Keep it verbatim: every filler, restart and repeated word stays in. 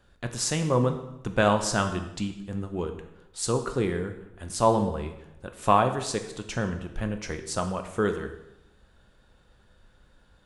At the same moment, the bell sounded deep in the wood, so clear and solemnly that five or six determined to penetrate somewhat further.